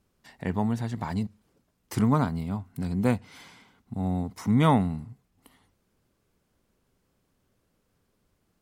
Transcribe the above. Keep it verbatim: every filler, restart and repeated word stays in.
앨범을 사실 많이 들은 건 아니에요. 네, 근데 뭐 분명